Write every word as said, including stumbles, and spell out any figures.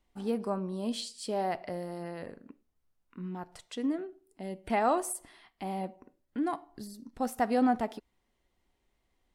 W jego mieście matczynym, Teos, no, postawiono taki